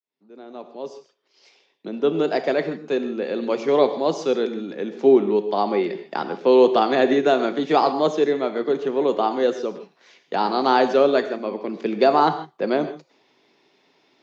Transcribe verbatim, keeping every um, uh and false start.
عندنا هنا في مصر من ضمن الاكلات ال- المشهوره في مصر ال- الفول والطعميه. يعني الفول والطعميه دي ده ما فيش واحد مصري ما بياكلش فول وطعميه الصبح. يعني انا عايز اقول لك لما بكون في الجامعه، تمام،